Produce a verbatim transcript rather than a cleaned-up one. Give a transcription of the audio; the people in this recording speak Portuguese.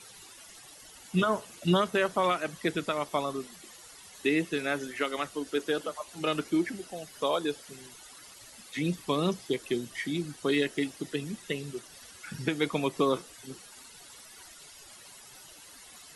Não, não, você ia falar, é porque você tava falando desse, né? Ele joga mais pelo P C, eu tava lembrando que o último console, assim, de infância que eu tive foi aquele Super Nintendo. Você vê como eu tô.